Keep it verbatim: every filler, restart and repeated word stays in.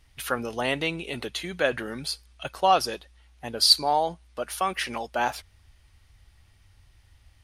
from the landing into two bedrooms, a closet, and a small, but functional bathroom.